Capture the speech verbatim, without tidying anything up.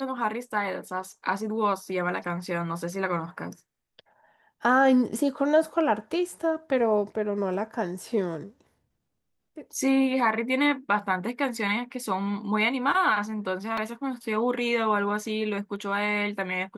con Harry Styles, As- Acid Was se llama la canción, no sé si la conozcas. Ay, sí conozco al artista, pero, pero no la canción. Sí, Harry tiene bastantes canciones que son muy animadas, entonces a veces cuando estoy aburrida o algo así, lo escucho a él, también